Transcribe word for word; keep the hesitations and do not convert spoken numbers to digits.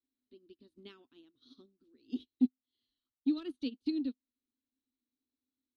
because now I am hungry. You want to stay tuned to